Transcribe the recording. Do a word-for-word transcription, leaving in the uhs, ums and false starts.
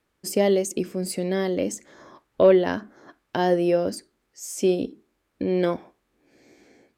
sociales y funcionales. Hola, adiós, sí, no.